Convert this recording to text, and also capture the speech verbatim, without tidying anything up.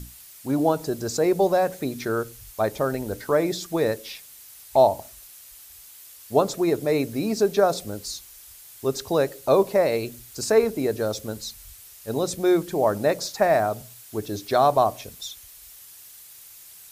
We want to disable that feature by turning the tray switch off. Once we have made these adjustments, let's click OK to save the adjustments, and let's move to our next tab, which is Job Options.